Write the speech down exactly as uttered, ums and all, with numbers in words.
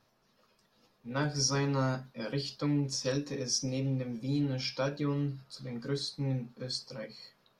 Nach seiner Errichtung zählte es neben dem Wiener Stadion zu den größten in Österreich.